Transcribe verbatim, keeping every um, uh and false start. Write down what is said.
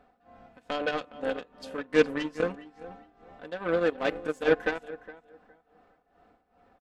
I found out that it's for good reason. I never really liked this aircraft.